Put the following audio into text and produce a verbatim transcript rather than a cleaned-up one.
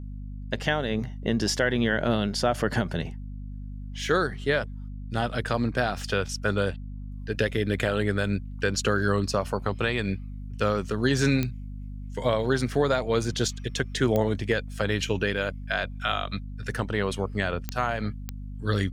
accounting into starting your own software company? Sure, yeah. Not a common path to spend a, a decade in accounting and then then start your own software company. And the the reason uh, reason for that was it just it took too long to get financial data at um, at the company I was working at at the time. Really